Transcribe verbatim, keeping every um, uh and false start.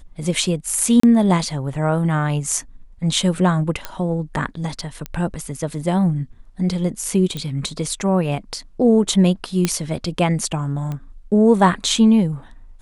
as if she had seen the letter with her own eyes, and Chauvelin would hold that letter for purposes of his own until it suited him to destroy it, or to make use of it against Armand. All that she knew,